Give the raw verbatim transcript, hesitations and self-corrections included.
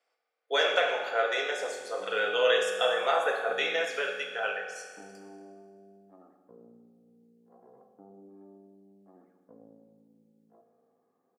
Cuenta con jardines a sus alrededores, además de jardines verticales.